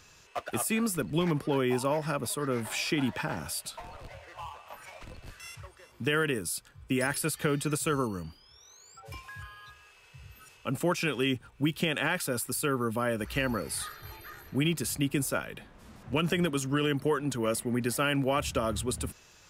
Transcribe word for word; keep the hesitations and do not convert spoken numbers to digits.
It seems that Bloom employees all have a sort of shady past. There it is, the access code to the server room. Unfortunately, we can't access the server via the cameras. We need to sneak inside. One thing that was really important to us when we designed Watch Dogs was to